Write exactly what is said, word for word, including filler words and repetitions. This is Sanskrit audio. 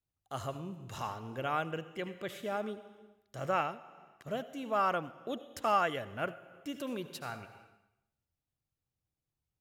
अहं भाङ्ग्रानृत्यं पश्यामि तदा प्रतिवारम् उत्थाय नर्तितुम् इच्छामि।